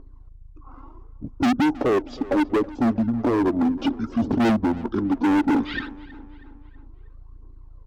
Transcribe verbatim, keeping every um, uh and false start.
Paper cups are bad for the environment if you throw them in the garbage.